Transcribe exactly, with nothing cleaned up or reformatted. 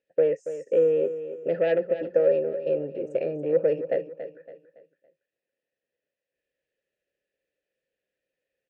pues, eh, mejorar un poquito en en dise en dibujo digital.